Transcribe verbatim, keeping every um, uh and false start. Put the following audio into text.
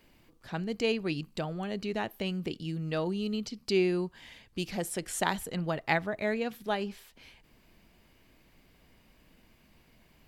Come the day where you don't want to do that thing that you know you need to do, because success in whatever area of life